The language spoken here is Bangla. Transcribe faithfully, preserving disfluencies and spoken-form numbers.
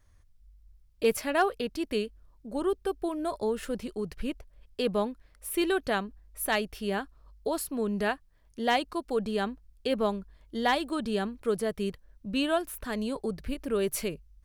এছাড়াও এটিতে গুরুত্বপূর্ণ ঔষধি উদ্ভিদ এবং সিলোটাম, সাইথিয়া, ওসমুন্ডা, লাইকোপোডিয়াম এবং লাইগোডিয়াম প্রজাতির বিরল স্থানীয় উদ্ভিদ রয়েছে।